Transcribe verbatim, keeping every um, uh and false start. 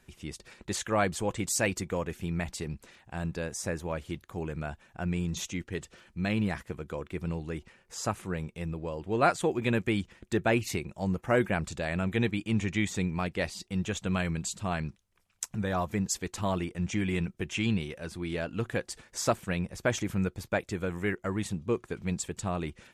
atheist, describes what he'd say to God if he met him, and uh, says why he'd call him a, a mean, stupid maniac of a God, given all the suffering in the world. Well, that's what we're going to be debating on the programme today, and I'm going to be introducing my guests in just a moment's time. They are Vince Vitale and Julian Baggini, as we uh, look at suffering, especially from the perspective of re- a recent book that Vince Vitale